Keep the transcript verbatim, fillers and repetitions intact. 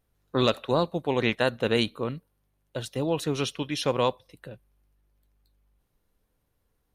L'actual popularitat de Bacon es deu als seus estudis sobre òptica.